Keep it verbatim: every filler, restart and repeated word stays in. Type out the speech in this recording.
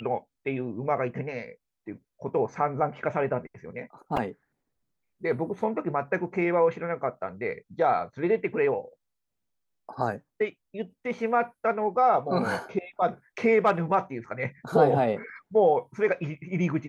のっていう馬がいてねっていうことを散々聞かされたんですよね。はい。で、僕、その時全く競馬を知らなかったんで、じゃあ、連れてってくれよ。はい。って言ってしまったのが、もう、競馬、競馬沼っていうんですかね。はいはい。もう、それが入り口